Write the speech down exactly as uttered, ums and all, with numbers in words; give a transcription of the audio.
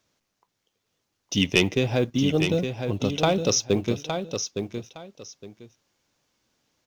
Die Winkelhalbierende unterteilt das Winkelfeld